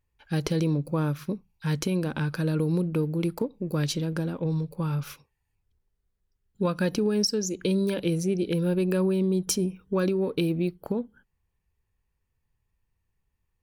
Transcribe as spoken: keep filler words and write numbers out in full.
atali mukwafu ate nga akalala omuddo oguliko gwa kiragala omukwafu. Wakati w'ensozi ennya eziri emabega w'emiti waliwo ebikko